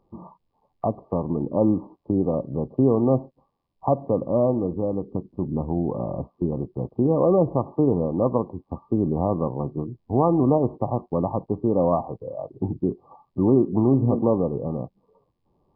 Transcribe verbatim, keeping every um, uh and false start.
أكثر من ألف سيرة ذاتية، والناس حتى الآن ما زالت تكتب له السيرة الذاتية. وأنا شخصيا نظرتي الشخصية لهذا الرجل هو أنه لا يستحق ولا حتى سيرة واحدة، يعني من وجهة نظري أنا